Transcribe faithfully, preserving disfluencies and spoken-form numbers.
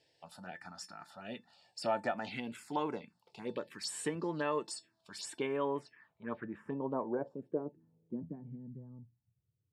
for that kind of stuff, right? So I've got my hand floating, okay? But for single notes, for scales, you know, for these single note riffs and stuff, get that hand down,